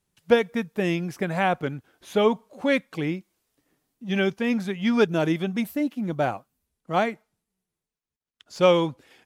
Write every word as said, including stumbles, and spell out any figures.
unexpected things can happen so quickly, you know, things that you would not even be thinking about, right? So